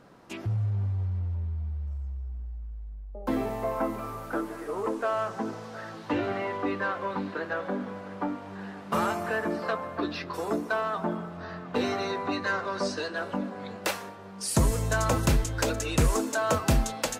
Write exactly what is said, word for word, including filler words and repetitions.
कभी रोता हूँ तेरे बिना ओ सनम, आकर सब कुछ खोता हूँ तेरे बिना ओ सनम। सोता हूँ कभी रोता हूँ